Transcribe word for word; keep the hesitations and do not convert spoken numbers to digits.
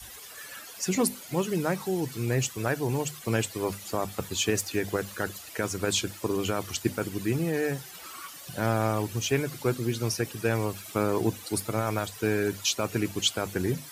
Всъщност, може би най-хубавото нещо, най-вълнуващото нещо в това пътешествие, което, както ти каза, вече продължава почти пет години, е а, отношението, което виждам всеки ден в, от, от страна на нашите читатели и почитатели.